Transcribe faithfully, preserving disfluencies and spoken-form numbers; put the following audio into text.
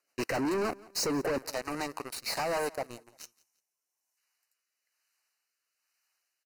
El camino se encuentra en una encrucijada de caminos.